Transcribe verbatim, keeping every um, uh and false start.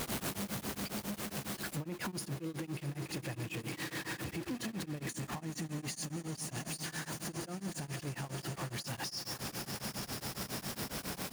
When it comes to building connective energy, people tend to make surprisingly similar steps that don't exactly help the process.